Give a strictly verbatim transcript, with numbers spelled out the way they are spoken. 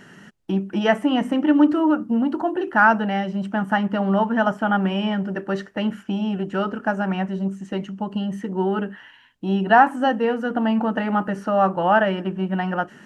E, e, assim, é sempre muito, muito complicado, né? A gente pensar em ter um novo relacionamento, depois que tem filho, de outro casamento, a gente se sente um pouquinho inseguro. E graças a Deus eu também encontrei uma pessoa agora, ele vive na Inglaterra.